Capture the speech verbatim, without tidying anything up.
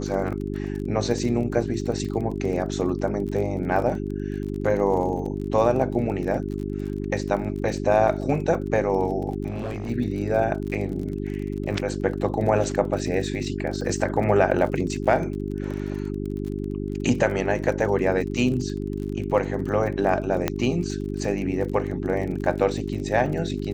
O sea, no sé si nunca has visto así como que absolutamente nada, pero toda la comunidad está, está junta, pero muy dividida en, en respecto como a las capacidades físicas. Está como la, la principal y también hay categoría de teens. Y por ejemplo, la, la de teens se divide, por ejemplo, en catorce y quince años y